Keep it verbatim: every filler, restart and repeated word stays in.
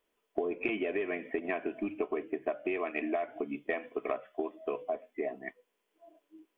poiché gli aveva insegnato tutto quel che sapeva nell'arco di tempo trascorso assieme.